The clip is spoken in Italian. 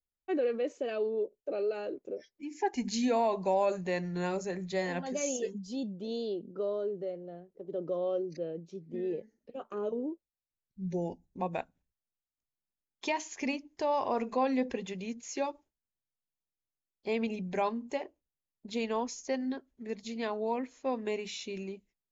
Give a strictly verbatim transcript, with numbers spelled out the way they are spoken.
Poi dovrebbe essere a U, tra l'altro. Infatti G O, Golden, una cosa del O genere, più magari sem- G D, Golden, capito? Gold, G D. Mm. Però A U? Boh, vabbè. Chi ha scritto Orgoglio e Pregiudizio? Emily Bronte, Jane Austen, Virginia Woolf o Mary Shelley?